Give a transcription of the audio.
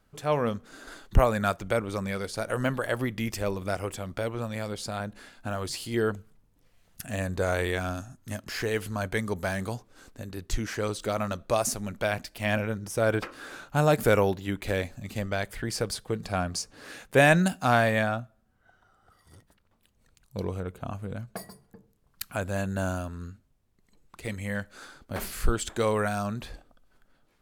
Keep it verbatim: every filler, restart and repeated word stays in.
Hotel room, probably not. The bed was on the other side. I remember every detail of that hotel. Bed was on the other side, and I was here, and I uh, yeah, shaved my bingle bangle, then did two shows, got on a bus, and went back to Canada and decided I like that old U K. I came back three subsequent times. Then I, uh, a little hit of coffee there. I then um, came here, my first go-around